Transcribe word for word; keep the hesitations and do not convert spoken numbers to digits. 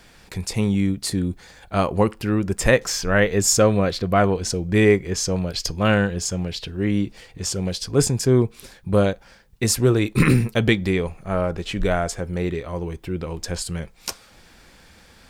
continue to uh, work through the text, right? It's so much. The Bible is so big. It's so much to learn. It's so much to read. It's so much to listen to. But it's really a big deal uh, that you guys have made it all the way through the Old Testament.